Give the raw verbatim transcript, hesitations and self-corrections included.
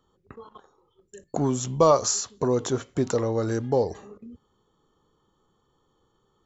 кузбасс против питера волейбол